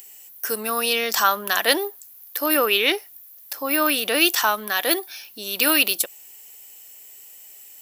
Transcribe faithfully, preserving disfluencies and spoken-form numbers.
금요일 다음 날은 토요일, 토요일의 다음 날은 일요일이죠.